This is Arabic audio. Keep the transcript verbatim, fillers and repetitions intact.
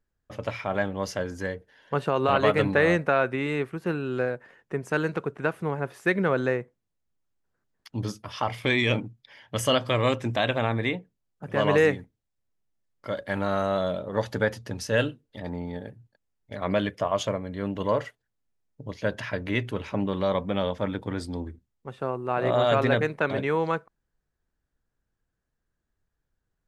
فتح عليا من واسع ازاي. ما شاء الله انا عليك. بعد انت ايه؟ ما انت دي فلوس التمثال اللي انت كنت دفنه واحنا في السجن ولا ايه؟ بز... حرفيا. بس انا قررت، انت عارف انا اعمل ايه؟ والله هتعمل ايه؟ العظيم. ك- انا رحت بعت التمثال يعني. عمل لي بتاع عشرة مليون دولار، وطلعت حجيت والحمد لله ربنا غفر لي كل ذنوبي. ما شاء الله عليك، ما آه، شاء الله عليك. ادينا انت من ب... يومك